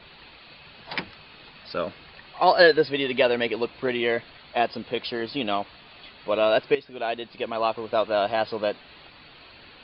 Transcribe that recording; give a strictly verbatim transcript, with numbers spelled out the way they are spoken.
So I'll edit this video together, make it look prettier, add some pictures, you know. But uh, that's basically what I did to get my locker without the hassle that